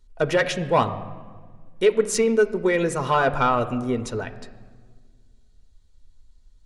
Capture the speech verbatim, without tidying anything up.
Objection one. It would seem that the will is a higher power than the intellect.